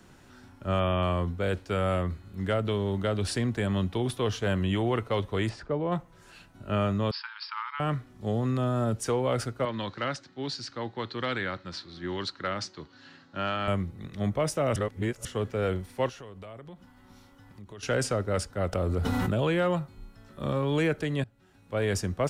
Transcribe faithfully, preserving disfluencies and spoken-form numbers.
Uh, bet uh, gadu, gadu simtiem un tūkstošiem jūra kaut ko izskalo uh, no sevis ārā, un uh, cilvēks atkal no krasta puses kaut ko tur arī atnes uz jūras krastu. Uh, un pastāsta šo te foršo darbu, kurš aizsākās kā tāda neliela uh, lietiņa. Paiesim pas